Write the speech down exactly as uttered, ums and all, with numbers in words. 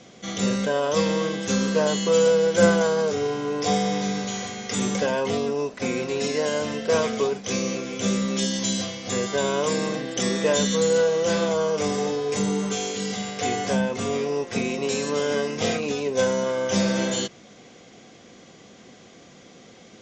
Setahun sudah berlalu, cintamu kini yang tak pergi. Setahun sudah berlalu, cintamu kini menghilang.